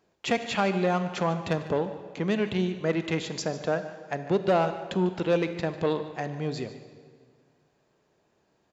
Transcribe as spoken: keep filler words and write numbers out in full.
Chek Chai Liang Chuan Temple, Community Meditation Center, and Buddha Tooth Relic Temple and Museum.